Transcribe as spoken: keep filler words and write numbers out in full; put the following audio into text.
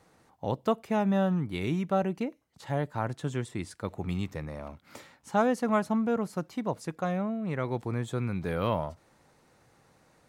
어떻게 하면 예의 바르게 잘 가르쳐줄 수 있을까 고민이 되네요. 사회생활 선배로서 팁 없을까요? 이라고 보내주셨는데요.